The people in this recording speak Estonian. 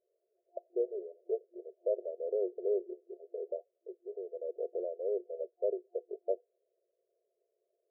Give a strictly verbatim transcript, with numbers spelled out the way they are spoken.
seni on tekkinud sarnane reegel eeljuhtimisega, et inimene peab olema eelnevalt varustatud vastu.